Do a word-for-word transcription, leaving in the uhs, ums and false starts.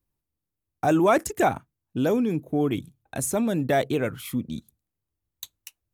Alwatika launin kore a saman da'irar shuɗi.